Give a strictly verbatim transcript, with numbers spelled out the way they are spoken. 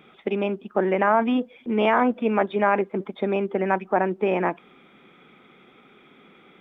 esperimenti con le navi, neanche immaginare semplicemente le navi quarantena.